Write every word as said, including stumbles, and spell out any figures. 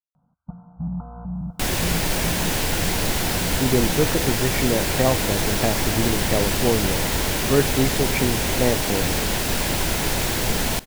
Egan took a position at Caltech in Pasadena, California, first researching plant forms.